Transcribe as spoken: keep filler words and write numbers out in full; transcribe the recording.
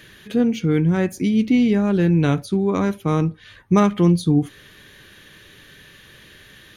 Schönheitsidealen nachzueifern, macht uns zu